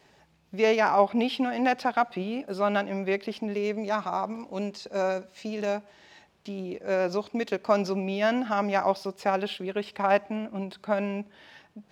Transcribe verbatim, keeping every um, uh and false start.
wir ja auch nicht nur in der Therapie, sondern im wirklichen Leben ja haben. Und äh, viele, die äh, Suchtmittel konsumieren, haben ja auch soziale Schwierigkeiten und können